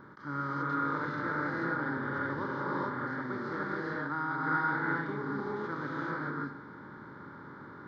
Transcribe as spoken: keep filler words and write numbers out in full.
Вот события на грани культуры, посвященные